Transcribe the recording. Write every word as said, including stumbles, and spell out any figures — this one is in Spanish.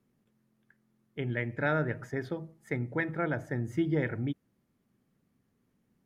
En la entrada de acceso se encuentra la sencilla ermita.